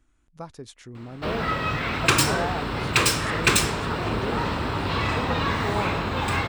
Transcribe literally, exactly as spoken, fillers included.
That is true, my lord.